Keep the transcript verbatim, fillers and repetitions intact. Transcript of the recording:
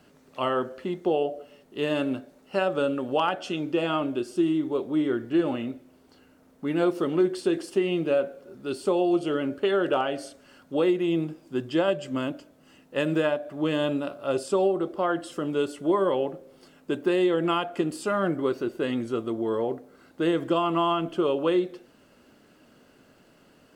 Are people in heaven watching down to see what we are doing? We know from Luke sixteen that the souls are in paradise waiting the judgment, and that when a soul departs from this world, that they are not concerned with the things of the world. They have gone on to await